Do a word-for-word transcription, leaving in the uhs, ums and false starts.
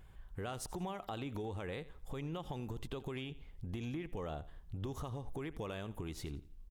ৰাজকুমাৰ আলী গৌহাৰে সৈন্য সংগঠিত কৰি দিল্লীৰ পৰা দুঃসাহস কৰি পলায়ন কৰিছিল।